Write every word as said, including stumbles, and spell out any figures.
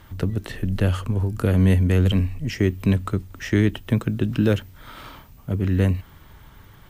Tabut hüddäh buhugga meh belirinüşöýtünü köküşöýtütün kördüdüler. Abillen